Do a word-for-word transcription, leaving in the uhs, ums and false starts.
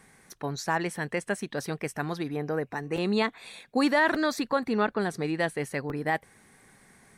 responsables ante esta situación que estamos viviendo de pandemia, cuidarnos y continuar con las medidas de seguridad.